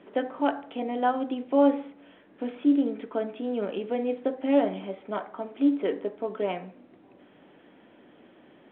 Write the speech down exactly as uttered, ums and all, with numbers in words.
The court can allow divorce proceeding to continue even if the parent has not completed the program.